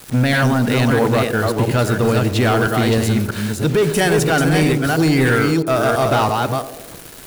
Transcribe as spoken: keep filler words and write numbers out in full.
Maryland and or Rutgers because of the way the geography is. And the Big Ten has kind of made it clear uh, about